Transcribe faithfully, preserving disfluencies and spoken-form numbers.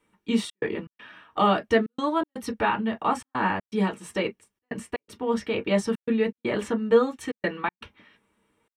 i Syrien. Og da mødrene til børnene også har, de har altså stat, statsborgerskab, ja, så følger de altså med til Danmark.